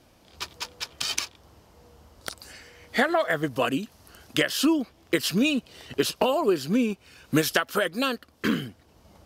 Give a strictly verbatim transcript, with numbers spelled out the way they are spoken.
Hello everybody, guess who? It's me, it's always me, Mister Pregnant.